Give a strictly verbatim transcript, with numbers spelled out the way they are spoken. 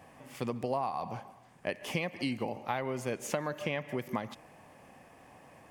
for the Blob at Camp Eagle. I was at summer camp with my